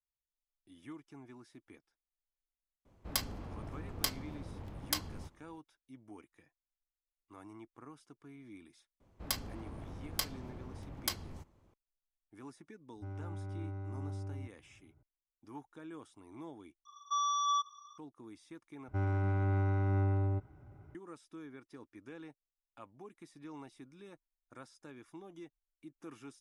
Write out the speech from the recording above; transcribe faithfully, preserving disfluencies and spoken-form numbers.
Юркин велосипед. Во дворе появились Юрка-скаут и Борька. Но они не просто появились, они уехали на велосипеде. Велосипед был дамский, но настоящий, двухколесный, новый, с шелковой сеткой на... Юра стоя вертел педали, а Борька сидел на седле, расставив ноги и торжествовал.